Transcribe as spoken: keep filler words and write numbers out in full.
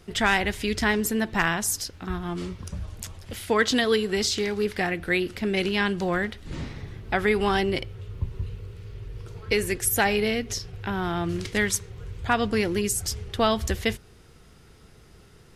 Tried a few times in the past. Um, fortunately, this year we've got a great committee on board. Everyone is excited. Um, there's probably at least twelve to fifteen